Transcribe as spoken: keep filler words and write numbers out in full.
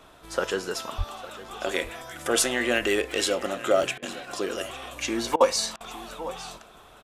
such as this one. Okay, first thing you're going to do is open up GarageBand, clearly. Choose voice. Choose voice.